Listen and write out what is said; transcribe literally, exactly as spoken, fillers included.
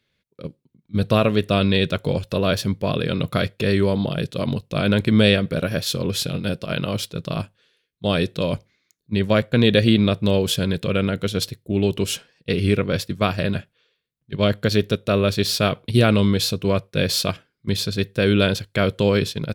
me tarvitaan niitä kohtalaisen paljon, no kaikki ei juo maitoa, mutta ainakin meidän perheessä on ollut sellainen, että aina ostetaan maitoa. Niin vaikka niiden hinnat nousee, niin todennäköisesti kulutus ei hirveästi vähene. Niin vaikka sitten tällaisissa hienommissa tuotteissa, missä sitten yleensä käy toisin, että